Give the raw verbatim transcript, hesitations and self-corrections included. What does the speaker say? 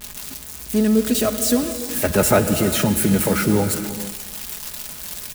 Wie eine mögliche Option? Ja, das halte ich jetzt schon für eine Verschwörungs...